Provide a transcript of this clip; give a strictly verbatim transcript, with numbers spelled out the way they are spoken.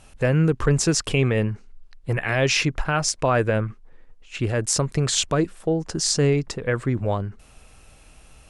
Then the princess came in, and as she passed by them, she had something spiteful to say to every one.